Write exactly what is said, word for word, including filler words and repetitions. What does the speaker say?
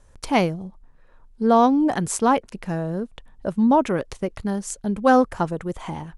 Tail: long and slightly curved, of moderate thickness and well covered with hair.